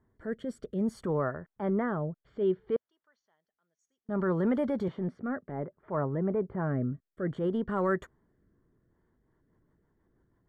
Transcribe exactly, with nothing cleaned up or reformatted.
purchased in-store. And now, save fifty percent on the Sleep Number limited edition smart bed for a limited time. For J D Power